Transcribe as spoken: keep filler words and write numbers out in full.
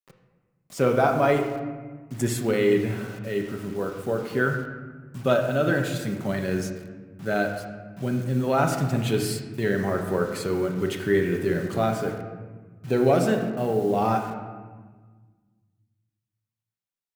So that might dissuade a proof of work fork here. But another interesting point is that when in the last contentious Ethereum hard fork, so when, which created Ethereum Classic, there wasn't a lot